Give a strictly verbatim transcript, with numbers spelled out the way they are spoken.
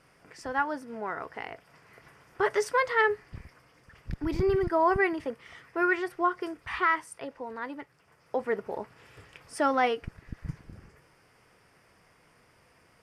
So that was more okay. But this one time, we didn't even go over anything. We were just walking past a pool, not even over the pool. So, like,